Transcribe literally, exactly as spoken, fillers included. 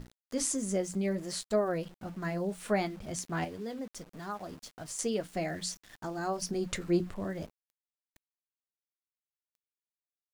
This is as near the story of my old friend as my limited knowledge of sea affairs allows me to report it.